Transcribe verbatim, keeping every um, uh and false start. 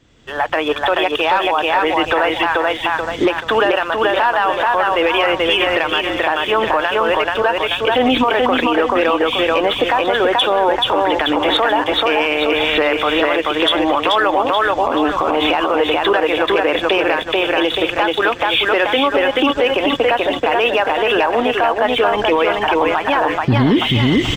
La trayectoria que hago a través de toda esa, toda esa lectura dramatizada, o mejor debería decir dramatización con algo de lectura, es el mismo recorrido, pero, pero en este caso lo he hecho, hecho completamente sola. Eh, podríamos decir que es un monólogo, monólogo con ese algo de lectura que es lo que vertebra el espectáculo, pero tengo que decirte que en este caso esta ley ya va a ser la única ocasión en que voy a estar acompañada.